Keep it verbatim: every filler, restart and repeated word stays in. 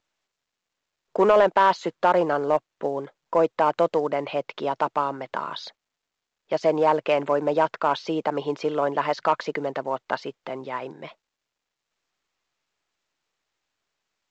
Kun olen päässyt tarinan loppuun, koittaa totuuden hetki ja tapaamme taas. Ja sen jälkeen voimme jatkaa siitä, mihin silloin lähes kaksikymmentä vuotta sitten jäimme.